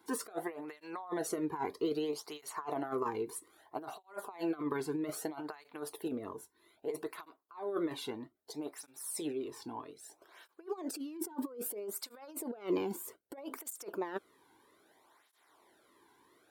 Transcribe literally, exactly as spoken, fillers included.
discovering the enormous impact A D H D has had on our lives and the horrifying numbers of missing undiagnosed females, it has become our mission to make some serious noise. We want to use our voices to raise awareness, break the stigma,